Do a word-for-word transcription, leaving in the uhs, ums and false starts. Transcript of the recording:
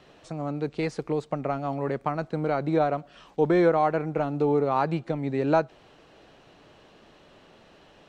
பசங்க வந்து கேஸை க்ளோஸ் பண்ணுறாங்க. அவங்களுடைய பணத்திமிர அதிகாரம், ஒபே யுவர் ஆர்டர்ன்ற அந்த ஒரு ஆதிக்கம், இது எல்லா